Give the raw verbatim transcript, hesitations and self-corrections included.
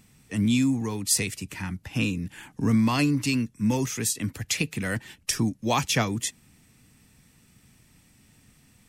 a new road safety campaign reminding motorists in particular to watch out